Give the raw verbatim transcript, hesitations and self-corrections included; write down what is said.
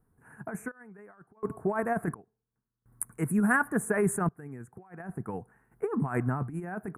assuring they are, quote, quite ethical. If you have to say something is quite ethical, it might not be ethical.